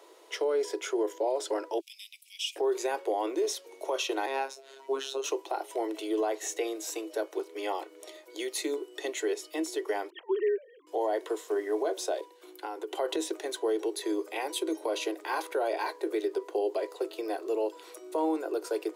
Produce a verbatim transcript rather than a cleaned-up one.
choice, a true or false, or an open-ended question. For example, on this question I asked, which social platform do you like staying synced up with me on? YouTube, Pinterest, Instagram, Twitter, or I prefer your website. Uh, the participants were able to answer the question after I activated the poll by clicking that little phone that looks like it's